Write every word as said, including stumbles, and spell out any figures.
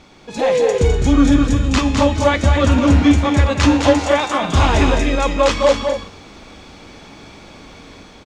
Voodoo hitters with the new cold tracks for the new beef. I got a two oh strap. I'm high. Kill a I blow, go, go.